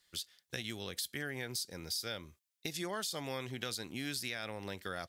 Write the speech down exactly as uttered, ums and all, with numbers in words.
that you will experience in the sim. If you are someone who doesn't use the add-on linker app